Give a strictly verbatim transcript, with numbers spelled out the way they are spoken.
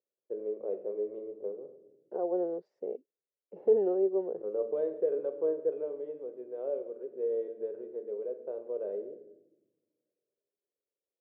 El mismo, ahí está mismito, ¿no? Ah, bueno, no sé. No digo más. No, no pueden ser, no pueden ser lo mismo. Si nada de, de, de Ruiz y el de Bula están por ahí.